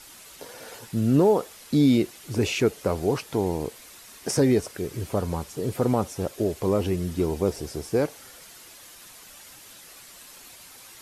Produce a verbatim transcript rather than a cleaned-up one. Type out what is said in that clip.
но и за счет того, что советская информация, информация о положении дел в СССР